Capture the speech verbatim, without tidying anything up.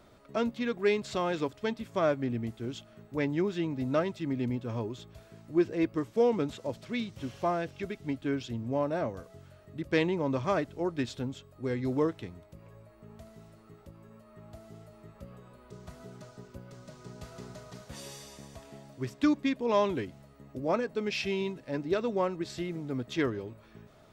until a grain size of twenty-five millimeters when using the ninety millimeter hose, with a performance of three to five cubic meters in one hour, depending on the height or distance where you're working. With two people only, one at the machine and the other one receiving the material,